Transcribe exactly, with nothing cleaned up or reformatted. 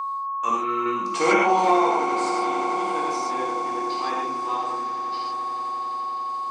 Ähm, Turnover